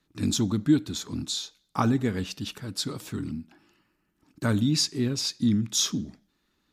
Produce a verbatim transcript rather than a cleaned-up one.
Denn so gebührt es uns, alle Gerechtigkeit zu erfüllen. Da ließ er's ihm zu.